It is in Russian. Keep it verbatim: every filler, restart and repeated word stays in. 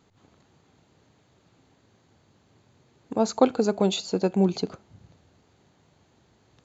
во сколько закончится этот мультик